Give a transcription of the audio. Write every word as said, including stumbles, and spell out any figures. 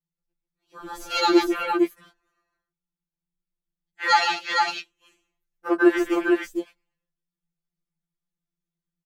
よろしければ知らですか。はいはい。ご苦労してご苦労して。